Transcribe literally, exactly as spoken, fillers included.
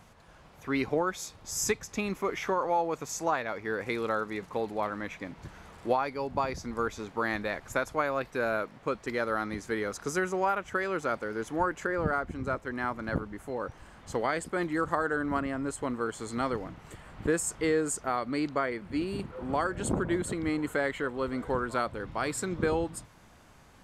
Three horse, sixteen foot short wall with a slide out here at Haylett R V of Coldwater, Michigan. Why go Bison versus Brand X? That's why I like to put together on these videos, because there's a lot of trailers out there. There's more trailer options out there now than ever before. So why spend your hard-earned money on this one versus another one? This is uh, made by the largest producing manufacturer of living quarters out there. Bison builds